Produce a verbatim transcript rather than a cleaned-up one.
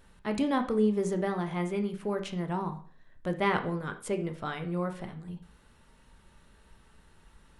I do not believe Isabella has any fortune at all, but that will not signify in your family.